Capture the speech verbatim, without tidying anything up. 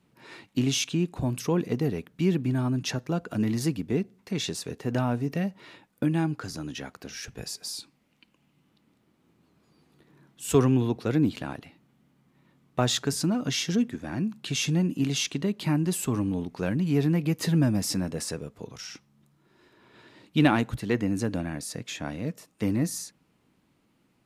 İlişkiyi kontrol ederek bir binanın çatlak analizi gibi teşhis ve tedavide önem kazanacaktır şüphesiz. Sorumlulukların ihlali. Başkasına aşırı güven, kişinin ilişkide kendi sorumluluklarını yerine getirmemesine de sebep olur. Yine Aykut ile Deniz'e dönersek şayet, Deniz,